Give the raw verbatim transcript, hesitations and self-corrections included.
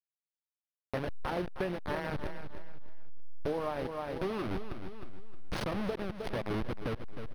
And I've been asked, or I heard somebody say that